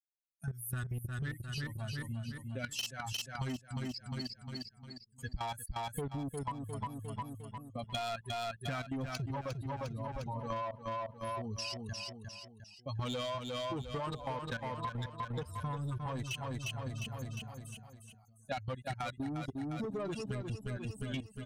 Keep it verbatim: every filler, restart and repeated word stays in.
از زمین‌های کشاورزی در شهرهای سپس عبور و بعد دریاچه‌ها و دیوارها را خشک و حالا بحران آب در خانه‌هایشان در حالی که هر روز گزارش